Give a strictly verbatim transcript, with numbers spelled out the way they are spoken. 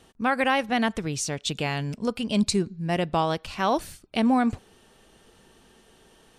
Margaret, I've been at the research again, looking into metabolic health and more importantly,